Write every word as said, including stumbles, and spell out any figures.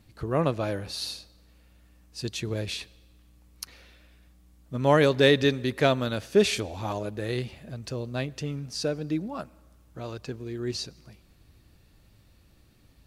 the coronavirus situation. Memorial Day didn't become an official holiday until nineteen seventy-one, relatively recently.